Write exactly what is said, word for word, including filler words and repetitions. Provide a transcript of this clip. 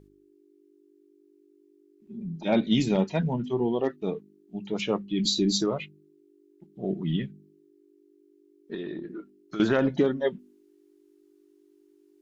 Dell iyi zaten. Monitör olarak da UltraSharp diye bir serisi var. O iyi. Ee, özelliklerine